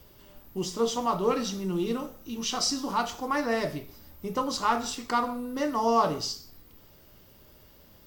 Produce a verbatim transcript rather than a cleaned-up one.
Os transformadores diminuíram e o chassi do rádio ficou mais leve. Então os rádios ficaram menores.